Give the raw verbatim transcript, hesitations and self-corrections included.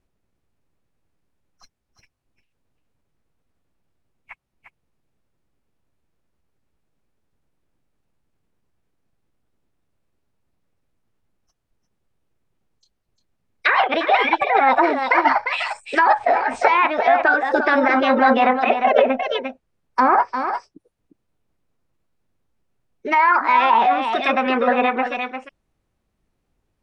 Ai, obrigada! Nossa, sério, eu tô escutando a minha blogueira preferida. Hã? Hã? Não, é, eu escutei da minha blogueira preferida.